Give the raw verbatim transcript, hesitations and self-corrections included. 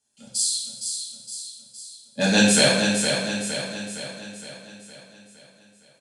And then fail, and fail, and fail, and fail, and fail, and fail, and fail, and fail.